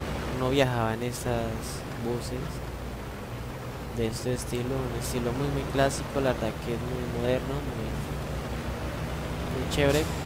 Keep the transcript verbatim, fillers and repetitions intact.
no viajaba en estas buses de este estilo, un estilo muy muy clásico, la verdad que es muy moderno, muy, muy chévere.